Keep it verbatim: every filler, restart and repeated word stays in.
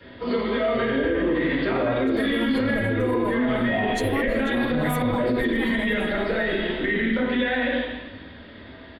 जेव्हा